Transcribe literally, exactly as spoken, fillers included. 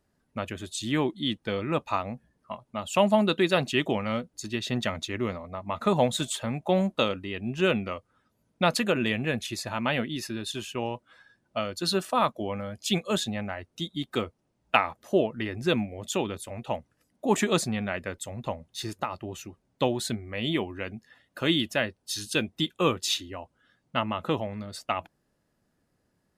那就是极右翼的勒庞。好，那双方的对战结果呢，直接先讲结论哦。那马克宏是成功的连任了。那这个连任其实还蛮有意思的是说，呃，这是法国呢近二十年来第一个打破连任魔咒的总统。过去二十年来的总统，其实大多数都是没有人可以在执政第二期哦。那马克宏呢是打